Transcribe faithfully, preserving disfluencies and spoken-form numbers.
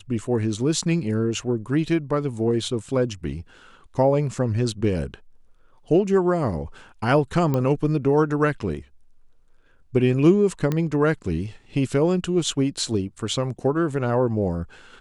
before his listening ears were greeted by the voice of Fledgeby, calling from his bed, "Hold your row, I'll come and open the door directly." But in lieu of coming directly, he fell into a sweet sleep for some quarter of an hour more,